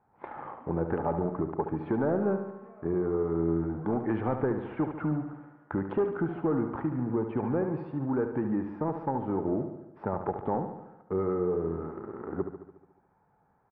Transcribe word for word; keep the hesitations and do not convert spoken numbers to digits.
On appellera donc le professionnel. Et, euh, donc, et je rappelle surtout que quel que soit le prix d'une voiture, même si vous la payez cinq cents euros, c'est important, euh, le